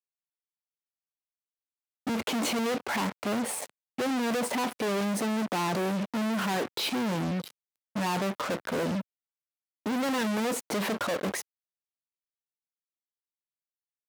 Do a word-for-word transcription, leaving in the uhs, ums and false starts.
With continued practice, you'll notice how feelings in the body and the heart change rather quickly. Even our most difficult experiences